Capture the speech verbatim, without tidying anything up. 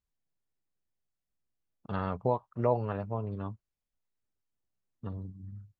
อ่าพวกด้งอะไรพวกนี้เนาะอืม